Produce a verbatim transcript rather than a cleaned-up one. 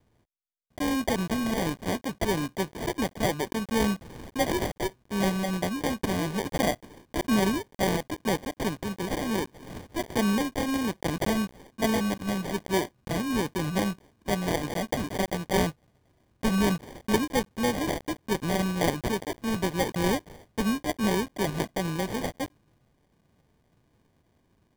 Thương Trần Văn Lời, Phó Cục trưởng Cục Xuất nhập khẩu Bộ Công Thương, đã đặt ức là nền đóng vai trò hỗ trợ, kết nối và thúc đẩy phát triển kinh tế xã hội, góp phần nâng cao năng lực cạnh tranh và làm mặt hàng dịch vụ có nhiều tiềm năng, đem lại giá trị gia tăng cao. Tuy nhiên, lĩnh vực logistics Việt Nam lại chưa phát huy được lợi thế tính kết nối của hạ tầng logistics.